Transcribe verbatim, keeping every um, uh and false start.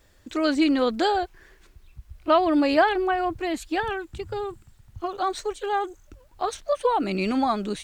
Într-o zi ne-o dă, la urmă iar mai opresc, iar, ci că am sfârșit la... Au spus oamenii, nu m-am dus